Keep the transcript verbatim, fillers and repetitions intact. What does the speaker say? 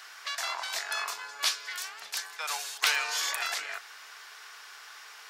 That old real shit.